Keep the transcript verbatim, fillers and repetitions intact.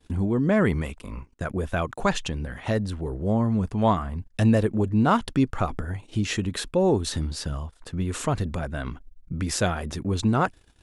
who were merrymaking, that without question their heads were warm with wine, and that it would not be proper he should expose himself to be affronted by them. Besides, it was not